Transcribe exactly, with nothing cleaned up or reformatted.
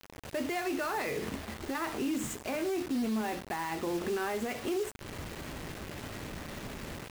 But there we go. That is everything in my bag organizer. In